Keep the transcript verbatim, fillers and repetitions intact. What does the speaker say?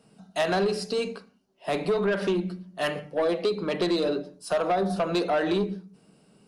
Analytic, hagiographic, and poetic material survives from the early